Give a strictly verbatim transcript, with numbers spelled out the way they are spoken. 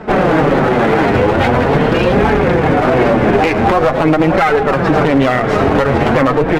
E cosa fondamentale per un sistema, per un sistema doppio